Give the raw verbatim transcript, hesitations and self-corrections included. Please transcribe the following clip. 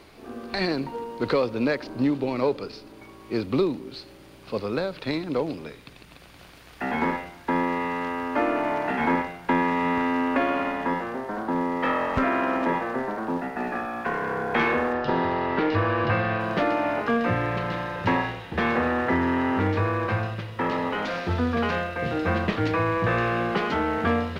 And because the next newborn opus is blues for the left hand only.